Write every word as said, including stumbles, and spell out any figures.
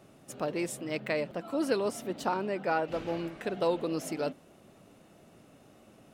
Pa res nekaj tako zelo svečanega, da bom kar dolgo nosila.